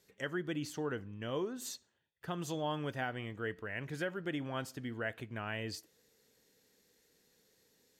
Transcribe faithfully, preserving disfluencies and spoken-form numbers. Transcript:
everybody sort of knows comes along with having a great brand, because everybody wants to be recognized.